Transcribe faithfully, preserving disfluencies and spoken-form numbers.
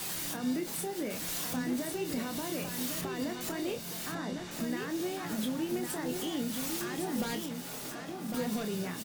अमृतसर रे पंजाबी ढाबा रे पालक पनीर और नान रे जुड़ी मेसाल इन आरो बाद रहरिया।